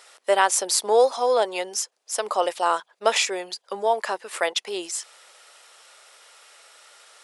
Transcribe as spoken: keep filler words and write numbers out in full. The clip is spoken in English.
Then add some small whole onions, some cauliflower, mushrooms and one cup of French peas.